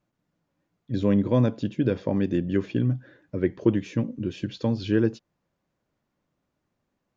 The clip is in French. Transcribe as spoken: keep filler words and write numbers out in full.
Ils ont une grande aptitude à former des biofilms avec production de substances gélatineuses.